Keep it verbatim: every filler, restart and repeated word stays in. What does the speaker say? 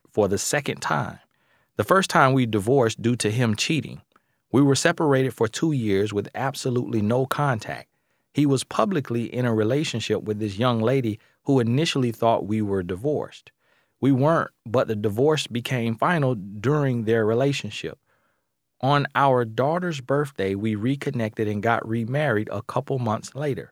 for the second time. The first time we divorced due to him cheating. We were separated for two years with absolutely no contact. He was publicly in a relationship with this young lady who initially thought we were divorced. We weren't, but the divorce became final during their relationship. On our daughter's birthday, we reconnected and got remarried a couple months later.